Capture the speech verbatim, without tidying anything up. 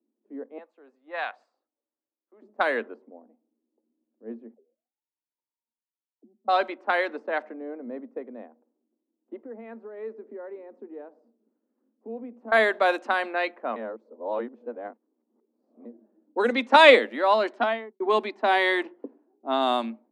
So your answer is yes. Who's tired this morning? Raise your hand. You'll probably be tired this afternoon and maybe take a nap. Keep your hands raised if you already answered yes. Who will be tired by the time night comes? Yeah, oh, you said that. We're going to be tired. You all are tired. You will be tired. Um,